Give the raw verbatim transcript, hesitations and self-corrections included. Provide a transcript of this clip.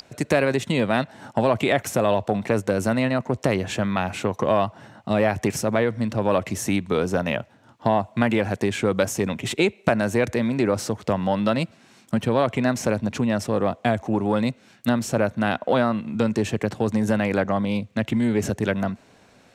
tervezés nyilván, ha valaki Excel alapon kezd el zenélni, akkor teljesen mások a, a játékszabályok, mint ha valaki szívből zenél. Ha megélhetésről beszélünk. És éppen ezért én mindig azt szoktam mondani, hogyha valaki nem szeretne csúnyán szólva elkurvulni, nem szeretne olyan döntéseket hozni zeneileg, ami neki művészetileg nem